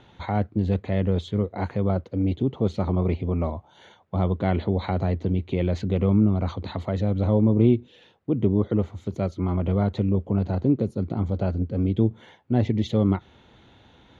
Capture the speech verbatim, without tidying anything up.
حات نزكايدو سروع أخبات أميتو توسخ مبريه بالله وهاب قال حوحات عيط ميكيل سقدوم نمرخو تحفايشاب زهو مبريه ودبو حلو ففتات ما مدبات اللو كونتاتن كتسلت أنفتاتن تأميتو ناشدشتو مع